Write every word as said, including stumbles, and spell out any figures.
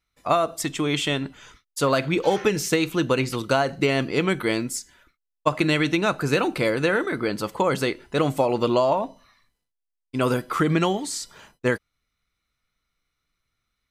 up situation. So like we open safely, but it's those goddamn immigrants fucking everything up because they don't care. They're immigrants, of course. They they don't follow the law. You know, they're criminals.